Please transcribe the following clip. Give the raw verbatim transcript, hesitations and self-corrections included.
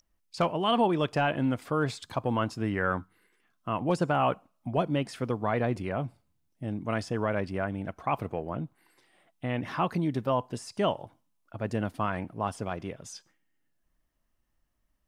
So a lot of what we looked at in the first couple months of the year uh, was about what makes for the right idea. And when I say right idea, I mean a profitable one. And how can you develop the skill of identifying lots of ideas?